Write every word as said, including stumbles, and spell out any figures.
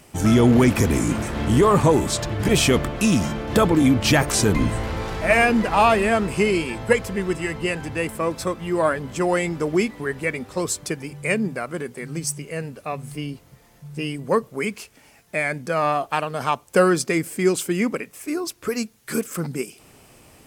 The Awakening. Your host, Bishop E W Jackson. And I am he. Great to be with you again today, folks. Hope you are enjoying the week. We're getting close to the end of it, at, the, at least the end of the the work week. And uh, I don't know how Thursday feels for you, but it feels pretty good for me.